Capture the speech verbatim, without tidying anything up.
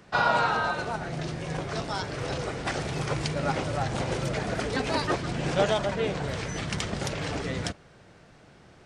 Cerah, cerah. Sudah kasih.